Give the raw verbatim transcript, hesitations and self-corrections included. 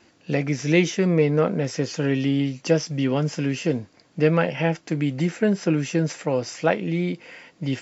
Legislation may not necessarily just be one solution. There might have to be different solutions for slightly